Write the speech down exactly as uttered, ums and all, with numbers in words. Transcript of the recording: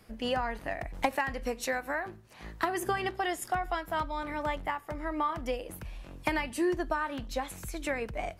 Bea Arthur. I found a picture of her. I was going to put a scarf ensemble on her like that from her mod days, and I drew the body just to drape it.